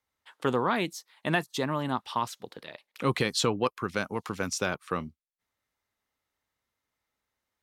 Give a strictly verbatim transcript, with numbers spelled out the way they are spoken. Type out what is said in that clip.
for the rights, and that's generally not possible today. Okay, so what prevent what prevents that from?